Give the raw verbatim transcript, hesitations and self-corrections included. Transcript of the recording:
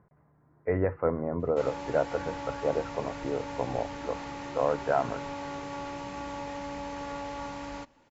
Ella fue miembro de los piratas espaciales conocidos como los Starjammers.